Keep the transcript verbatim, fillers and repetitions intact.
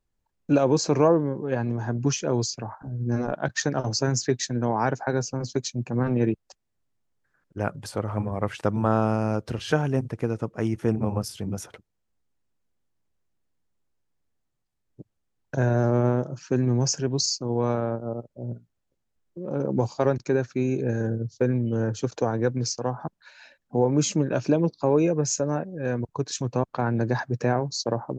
لا بص، الرعب يعني ما بحبوش قوي الصراحه، ان انا اكشن او ساينس فيكشن، لو عارف حاجه ساينس فيكشن كمان يا ريت. لا بصراحة ما اعرفش. طب ما ترشح لي انت كده، طب اي فيلم مصري مثلا. آه فيلم مصري، بص هو آه، مؤخرا كده في آه فيلم آه، شفته عجبني الصراحه. هو مش من الافلام القويه، بس انا آه ما كنتش متوقع النجاح بتاعه الصراحه.